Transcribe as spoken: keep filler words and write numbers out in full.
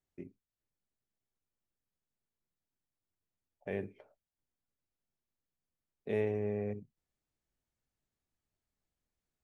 دي. حلو. إيه.